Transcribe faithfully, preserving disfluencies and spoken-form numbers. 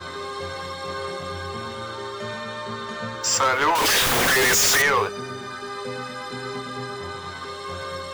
Салют, перестрелы.